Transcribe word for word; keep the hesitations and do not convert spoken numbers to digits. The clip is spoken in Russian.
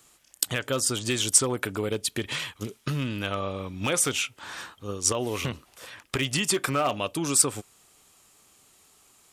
И оказывается, здесь же целый, как говорят теперь, месседж заложен. Придите к нам, от ужасов